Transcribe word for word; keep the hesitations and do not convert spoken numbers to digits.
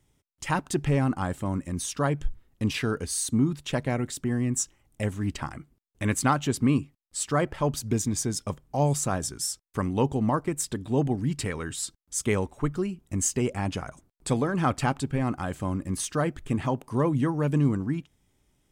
Tap to Pay on iPhone and Stripe ensure a smooth checkout experience every time. And it's not just me. Stripe helps businesses of all sizes, from local markets to global retailers, scale quickly and stay agile. To learn how Tap to Pay on iPhone and Stripe can help grow your revenue and reach,